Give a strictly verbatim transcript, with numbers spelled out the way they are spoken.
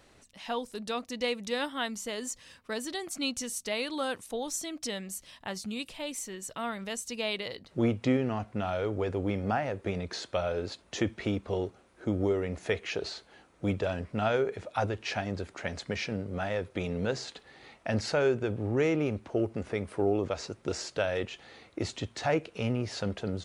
Health Doctor David Durheim says residents need to stay alert for symptoms as new cases are investigated. We do not know whether we may have been exposed to people who were infectious. We don't know if other chains of transmission may have been missed. And so the really important thing for all of us at this stage is to take any symptoms